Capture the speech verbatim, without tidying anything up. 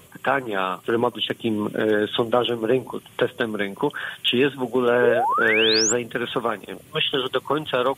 pytania, które ma być takim e, sondażem rynku, testem rynku, czy jest w ogóle e, zainteresowanie. Myślę, że do końca roku